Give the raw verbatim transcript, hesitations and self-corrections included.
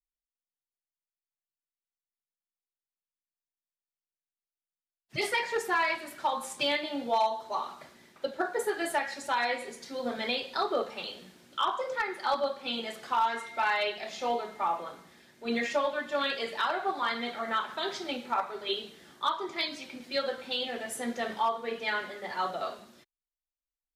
This exercise is called standing wall clock. The purpose of this exercise is to eliminate elbow pain. Oftentimes elbow pain is caused by a shoulder problem. When your shoulder joint is out of alignment or not functioning properly, oftentimes you can feel the pain or the symptom all the way down in the elbow.